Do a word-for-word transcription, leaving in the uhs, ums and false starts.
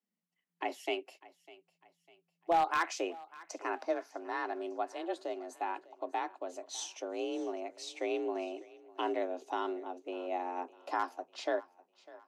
I think, I think, I think. Well, actually, to kind of pivot from that, I mean, what's interesting is that Quebec was extremely, extremely under the thumb of the uh, Catholic Church.